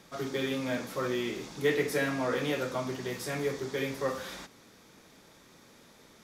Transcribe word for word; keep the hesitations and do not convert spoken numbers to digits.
Preparing for the GATE exam or any other competitive exam you are preparing for,